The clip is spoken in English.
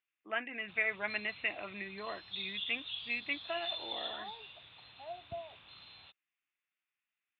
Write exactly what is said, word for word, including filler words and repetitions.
London is very reminiscent of New York. Do you think do you think that or